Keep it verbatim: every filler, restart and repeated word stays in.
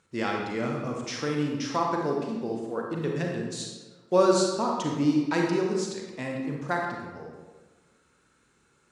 The idea of training tropical people for independence was thought to be idealistic and impracticable.